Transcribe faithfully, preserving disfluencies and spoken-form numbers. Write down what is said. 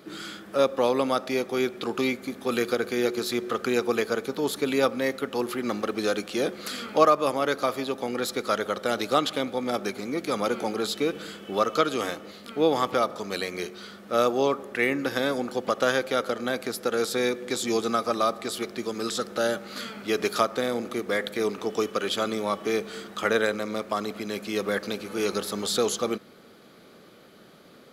Problem आती है कोई त्रुटि को लेकर के या किसी प्रक्रिया को लेकर के, तो उसके लिए हमने एक टोल फ्री नंबर भी जारी किया है। और अब हमारे काफ़ी जो कांग्रेस के कार्यकर्ता हैं, अधिकांश कैंपों में आप देखेंगे कि हमारे कांग्रेस के वर्कर जो हैं वो वहाँ पे आपको मिलेंगे। वो ट्रेंड हैं, उनको पता है क्या करना है, किस तरह से किस योजना का लाभ किस व्यक्ति को मिल सकता है, ये दिखाते हैं। उनके बैठ के उनको कोई परेशानी वहाँ पे खड़े रहने में, पानी पीने की या बैठने की कोई अगर समस्या, उसका भी